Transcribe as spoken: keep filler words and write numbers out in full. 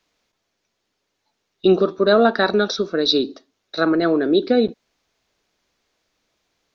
Incorporeu la carn al sofregit, remeneu una mica i